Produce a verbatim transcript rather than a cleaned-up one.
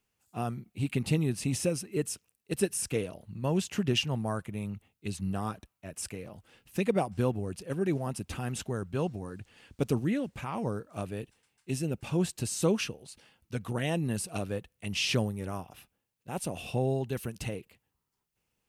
Um, he continues, he says it's it's at scale. Most traditional marketing is not at scale. Think about billboards. Everybody wants a Times Square billboard, but the real power of it is in the post to socials, the grandness of it and showing it off. That's a whole different take.